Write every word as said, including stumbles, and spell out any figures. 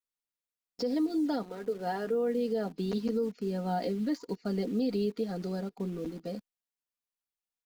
ޖެހެމުންދާ މަޑު ވައިރޯޅީގައި ބީހިލުން ފިޔަވާ އެއްވެސް އުފަލެއް މި ރީތި ހަނދުވަރަކުން ނުލިބޭ